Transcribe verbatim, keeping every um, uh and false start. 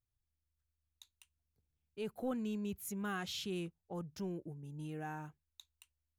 Èkó ni mi ti máa ṣe ọdún òmìnira.